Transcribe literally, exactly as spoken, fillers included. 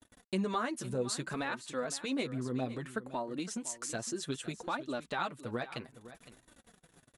In the minds of those who come after us, we may be remembered for qualities and successes which we quite left out of the reckoning.